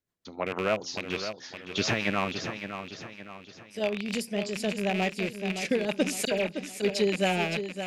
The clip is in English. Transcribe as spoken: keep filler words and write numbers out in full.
and whatever else, and just just hanging on, just hanging on, just hanging on, just hanging on. So you just mentioned something that might be a future episode, which is uh